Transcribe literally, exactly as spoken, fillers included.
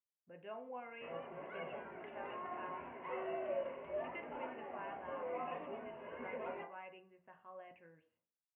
But don't worry, you can print the file out and use it for writing these letters.